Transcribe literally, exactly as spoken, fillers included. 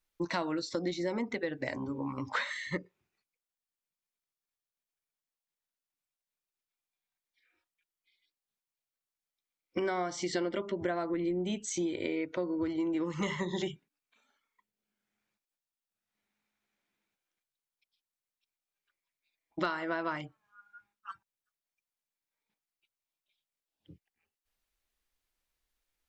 Cavolo, sto decisamente perdendo comunque. No, sì, sono troppo brava con gli indizi e poco con gli indovinelli. Vai, vai, vai.